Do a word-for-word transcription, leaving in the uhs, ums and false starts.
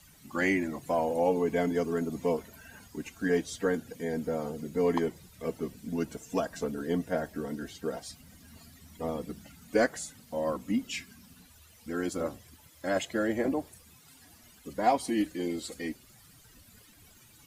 grain, and it'll follow all the way down the other end of the boat, which creates strength and uh, the ability of, of the wood to flex under impact or under stress. Uh, the decks are beech. There is a ash carry handle. The bow seat is a